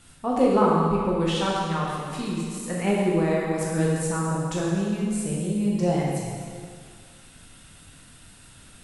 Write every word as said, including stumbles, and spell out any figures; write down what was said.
All day long, people were shouting out for feasts, and everywhere was heard the sound of drumming and singing and dancing.